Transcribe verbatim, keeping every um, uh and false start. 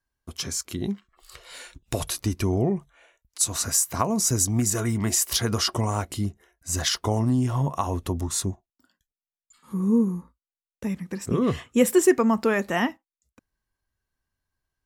česky. Podtitul Co se stalo se zmizelými středoškoláky ze školního autobusu? Uh, to je jinak drsný. Uh. Jestli si pamatujete,